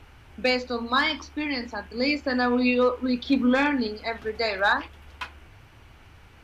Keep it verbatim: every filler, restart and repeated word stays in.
based on my experience at least, and I will, will keep learning every day, right?